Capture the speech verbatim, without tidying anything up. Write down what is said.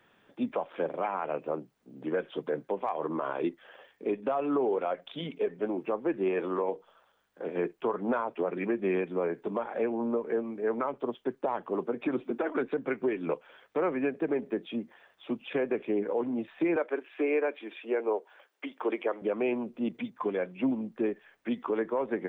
Tito a Ferrara diverso tempo fa ormai, e da allora chi è venuto a vederlo è tornato a rivederlo, ha detto ma è un, è, un, è un altro spettacolo, perché lo spettacolo è sempre quello, però evidentemente ci succede che ogni sera per sera ci siano piccoli cambiamenti, piccole aggiunte, piccole cose che